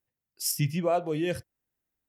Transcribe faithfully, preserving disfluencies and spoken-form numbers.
سیتی باید با یه